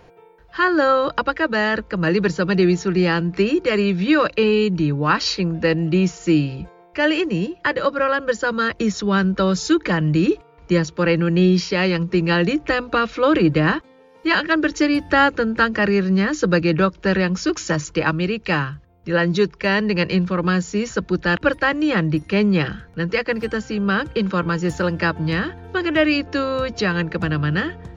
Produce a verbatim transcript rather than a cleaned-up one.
Halo, apa kabar? Kembali bersama Dewi Sulianti dari V O A di Washington D C. Kali ini ada obrolan bersama Iswanto Sukandi, diaspora Indonesia yang tinggal di Tampa, Florida, yang akan bercerita tentang karirnya sebagai dokter yang sukses di Amerika. Dilanjutkan dengan informasi seputar pertanian di Kenya. Nanti akan kita simak informasi selengkapnya. Maka dari itu, jangan kemana-mana,